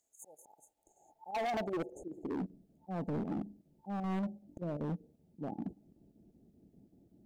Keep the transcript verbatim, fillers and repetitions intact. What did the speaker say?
I want to be with T C, everyone, all day long.